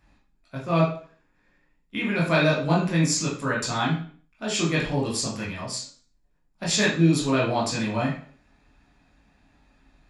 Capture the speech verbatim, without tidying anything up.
I thought, even if I let one thing slip for a time, I shall get hold of something else. I shan't lose what I want anyway.